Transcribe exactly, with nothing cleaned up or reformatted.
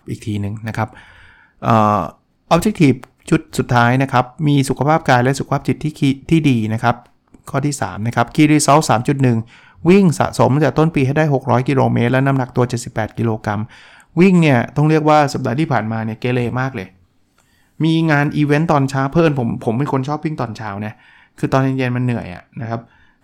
อีกทีนึงนะครับเอ่อ objective ชุดสุดท้ายนะครับมีสุขภาพกายและสุขภาพจิตที่ที่ดีนะครับข้อที่สามนะครับ Key Result สามจุดหนึ่ง วิ่งสะสมตั้งแต่ต้นปีให้ได้หกร้อยกิโลเมตรและน้ำหนักตัวเจ็ดสิบแปดกิโลกรัมวิ่งเนี่ยต้องเรียกว่าสัปดาห์ที่ผ่านมาเนี่ยเกเรมากเลยมีงานอีเวนต์ตอนเช้าเพิ่นผมผมเป็นคนชอบวิ่งตอนเช้านะคือตอนเย็นๆมันเหนื่อยอ่ะนะครับ